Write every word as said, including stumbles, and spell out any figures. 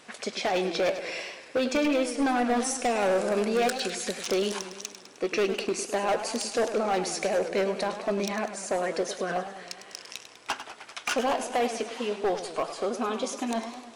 to change it. We do use the nylon scourer on the edges of the, the drinking spout to stop lime scale build up on the outside as well. So that's basically your water bottles. Now I'm just going to